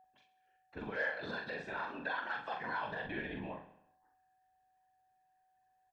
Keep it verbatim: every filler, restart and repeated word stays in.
Cause where, listen, I'm, I'm not fucking around with that dude anymore.